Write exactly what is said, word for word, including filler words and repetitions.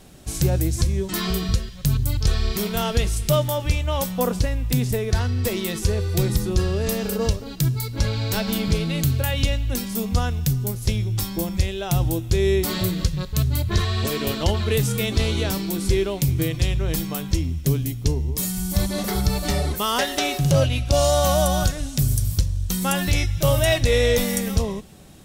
se adeció. Y una vez tomó vino por sentirse grande y ese fue su error. Nadie viene trayendo en sus manos consigo con él la botella. Fueron hombres que en ella pusieron veneno, el maldito licor. Maldito licor, maldito veneno,